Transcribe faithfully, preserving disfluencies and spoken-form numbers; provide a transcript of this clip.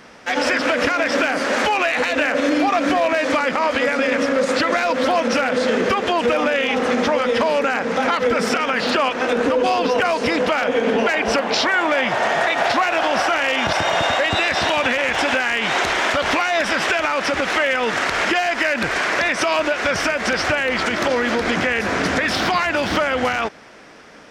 Alexis McAllister, bullet header, what a ball in by Harvey Elliott. Jarell Quansah doubled the lead from a corner after Salah's shot. The Wolves goalkeeper made some truly incredible saves in this one here today. The players are still out of the field. Jurgen is on at the centre stage before he will begin his final farewell.